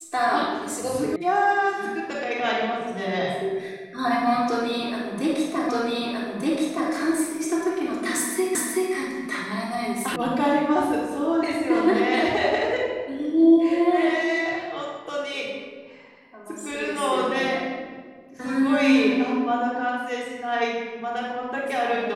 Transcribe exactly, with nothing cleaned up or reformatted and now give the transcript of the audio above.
したすごく。いやー、作った甲斐がありますね。はい、本当に、あの、できた、本当に、あの、できた、完成した時の達成、達成感ってたまらないです。わかります。そうですよね。えー、本当に。作るのをね、すごい、あ、まだ完成しない、まだこんだけあるって